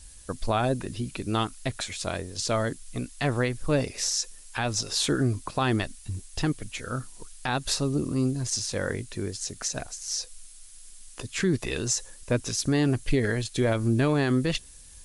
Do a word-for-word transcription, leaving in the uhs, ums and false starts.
replied that he could not exercise his art in every place, as a certain climate and temperature were absolutely necessary to his success. The truth is that this man appears to have no ambition